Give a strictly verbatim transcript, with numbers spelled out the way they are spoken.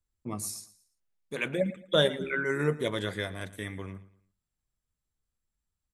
Olmaz. Böyle ben buradayım böyle lölölöp yapacak yani erkeğin burnu.